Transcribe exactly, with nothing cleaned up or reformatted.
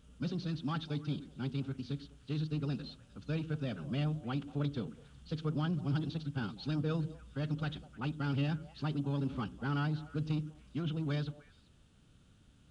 Missing since March thirteenth, nineteen fifty-six, Jesus de Galindez of thirty-fifth Avenue, male, white, forty-two. Six foot one, one hundred sixty pounds, slim build, fair complexion, light brown hair, slightly bald in front, brown eyes, good teeth, usually wears a...